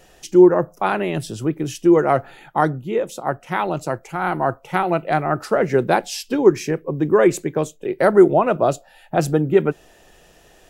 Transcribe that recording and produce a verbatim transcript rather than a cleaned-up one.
steward our finances. We can steward our, our gifts, our talents, our time, our talent, and our treasure. That's stewardship of the grace, because every one of us has been given